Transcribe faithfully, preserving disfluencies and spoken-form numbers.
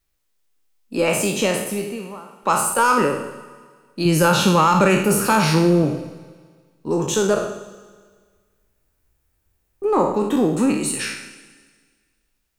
Я сейчас цветы поставлю и за шваброй-то схожу. Лучше да... Но к утру вылезешь.